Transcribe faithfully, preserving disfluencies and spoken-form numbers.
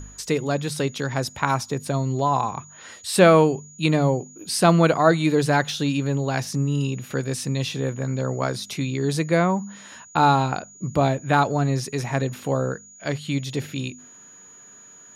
state legislature has passed its own law. So, you know, some would argue there's actually even less need for this initiative than there was two years ago. Uh, but that one is is headed for a huge defeat.